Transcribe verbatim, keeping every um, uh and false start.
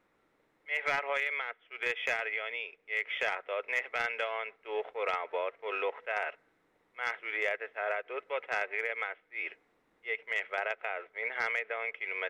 محورهای مقصود شریانی: یک شهداد نهبندان، دو خرم‌آباد پل‌لختر. محدودیت تردد با تغییر مسیر: یک محور قزوین همدان کیلومتر